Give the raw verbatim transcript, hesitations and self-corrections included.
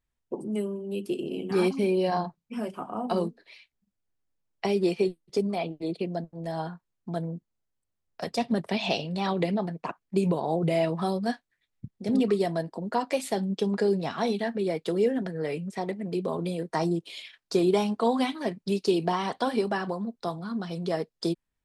cũng như như chị nói Vậy thì ờ, cái hơi thở nữa. ừ ê, vậy thì Trinh nè, vậy thì mình ờ, mình ờ, chắc mình phải hẹn nhau để mà mình tập đi bộ đều hơn á. Giống như bây giờ mình cũng có cái sân chung cư nhỏ vậy đó, bây giờ chủ yếu là mình luyện sao để mình đi bộ nhiều, tại vì chị đang cố gắng là duy trì ba tối thiểu ba buổi một tuần á, mà hiện giờ chị